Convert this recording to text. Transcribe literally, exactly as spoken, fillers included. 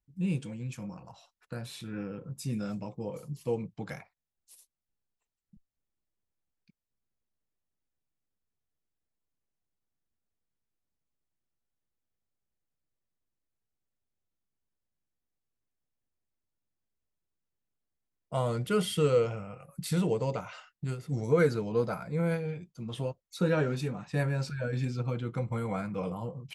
那种英雄嘛，老，但是技能包括都不改。嗯，就是其实我都打，就是五个位置我都打，因为怎么说，社交游戏嘛，现在变成社交游戏之后，就跟朋友玩的多，然后